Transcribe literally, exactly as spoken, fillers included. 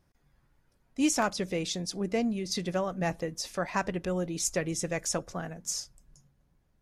These observations were then used to develop methods for habitability studies of exoplanets.